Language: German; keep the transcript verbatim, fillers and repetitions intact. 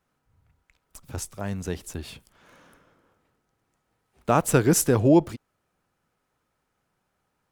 Vers dreiundsechzig. Da zerriss der Hohepriester